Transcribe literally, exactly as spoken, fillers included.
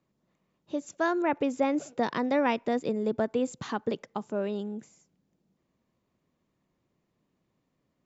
his firm represents the underwriters in Liberty's public offerings